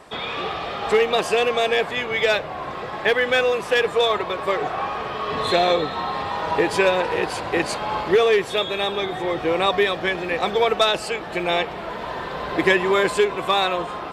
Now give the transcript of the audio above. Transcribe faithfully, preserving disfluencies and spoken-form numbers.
Between my son and my nephew, we got every medal in the state of Florida but first. So it's uh, it's it's really something I'm looking forward to, and I'll be on pins and needles. I'm going to buy a suit tonight because you wear a suit in the finals.